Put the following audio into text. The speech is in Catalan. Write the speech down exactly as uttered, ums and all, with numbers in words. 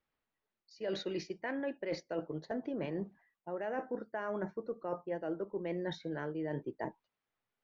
Si el sol·licitant no hi presta el consentiment, haurà d'aportar una fotocòpia del document nacional d'identitat.